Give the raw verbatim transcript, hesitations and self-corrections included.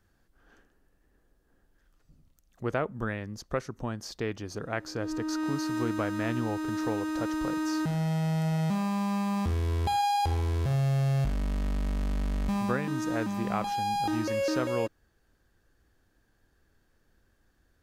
Without brains, pressure point stages are accessed exclusively by manual control of touch plates. Brains adds the option of using several